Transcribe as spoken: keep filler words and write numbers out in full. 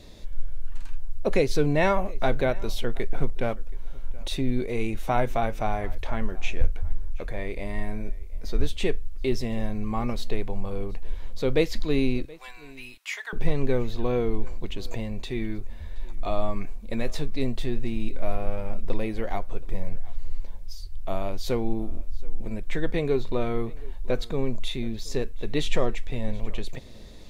Okay, so now I've got the circuit hooked up to a five five five timer chip. Okay, and so this chip is in monostable mode. So basically, when the trigger pin goes low, which is pin two, um, and that's hooked into the uh, the laser output pin. Uh, so when the trigger pin goes low, that's going to set the discharge pin, which is pin